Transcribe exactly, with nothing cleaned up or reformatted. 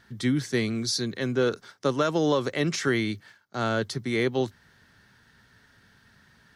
do things, and, and the, the level of entry uh, to be able